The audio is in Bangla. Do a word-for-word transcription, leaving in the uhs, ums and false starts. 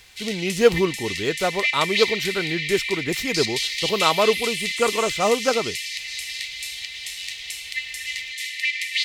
তুমি নিজে ভুল করবে, তারপর আমি যখন সেটা নির্দেশ করে দেখিয়ে দেব, তখন আমার উপরেই চিৎকার করার সাহস দেখাবে?